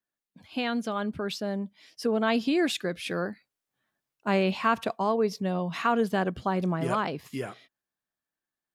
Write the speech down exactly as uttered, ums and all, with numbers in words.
hands-on person. So when I hear scripture, I have to always know, how does that apply to my yep. life? Yeah.